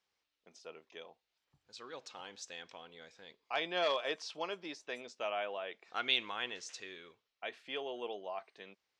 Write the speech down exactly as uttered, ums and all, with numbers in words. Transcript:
instead of Gil. There's a real time stamp on you, I think. I know. It's one of these things that I like. I mean, mine is too. I feel a little locked in.